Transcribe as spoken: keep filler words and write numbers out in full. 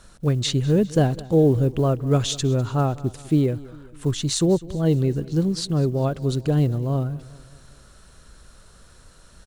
When she heard that, all her blood rushed to her heart with fear, for she saw plainly that little Snow White was again alive.